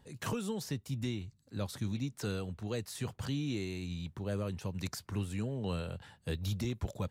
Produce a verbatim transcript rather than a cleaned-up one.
Creusons cette idée. Lorsque vous dites euh, on pourrait être surpris et il pourrait y avoir une forme d'explosion euh, d'idées, pourquoi